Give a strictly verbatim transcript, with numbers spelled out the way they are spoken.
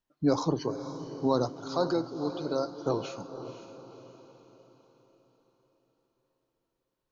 Мҩахырҟьоит, уара ԥырхагак уҭара рылшом.